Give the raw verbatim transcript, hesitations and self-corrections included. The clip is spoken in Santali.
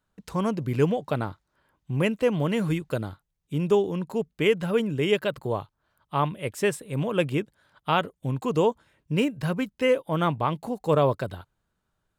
ᱛᱷᱚᱱᱚᱛ ᱵᱤᱞᱚᱢᱚᱜ ᱠᱟᱱᱟ ᱢᱮᱱᱛᱮ ᱢᱚᱱᱮ ᱦᱩᱭᱩᱜ ᱠᱟᱱᱟ ᱾ ᱤᱧ ᱫᱚ ᱩᱱᱠᱩ ᱯᱮ ᱫᱷᱟᱣᱤᱧ ᱞᱟᱹᱭ ᱟᱠᱟᱫ ᱠᱚᱣᱟ ᱟᱢ ᱮᱠᱥᱮᱥ ᱮᱢᱚᱜ ᱞᱟᱹᱜᱤᱫ ᱟᱨ ᱩᱱᱠᱩ ᱫᱚ ᱱᱤᱛ ᱫᱷᱟᱹᱵᱤᱡ ᱛᱮ ᱚᱱᱟ ᱵᱟᱝ ᱠᱚ ᱠᱚᱨᱟᱣ ᱟᱠᱟᱫᱟ ᱾